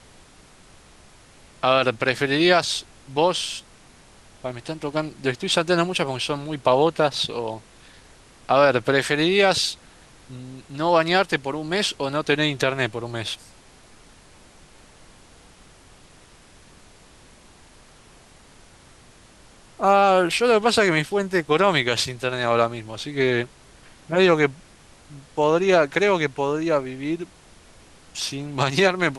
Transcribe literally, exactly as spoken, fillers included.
A ver, ¿preferirías vos? Ah, me están tocando. Estoy saltando muchas porque son muy pavotas o. A ver, ¿preferirías mm, no bañarte por un mes o no tener internet por un mes? Ah, yo lo que pasa es que mi fuente económica es internet ahora mismo, así que me digo que podría, creo que podría vivir sin bañarme